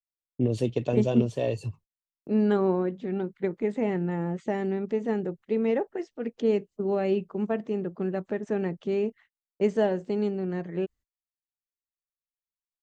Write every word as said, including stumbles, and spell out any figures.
No sé qué tan sano sea eso. No, yo no creo que sea nada sano empezando primero, pues porque tú ahí compartiendo con la persona que estabas teniendo una relación